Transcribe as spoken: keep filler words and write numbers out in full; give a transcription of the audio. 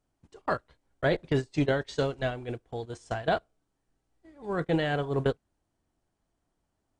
dark, right? Because it's too dark. So now I'm going to pull this side up. And we're going to add a little bit.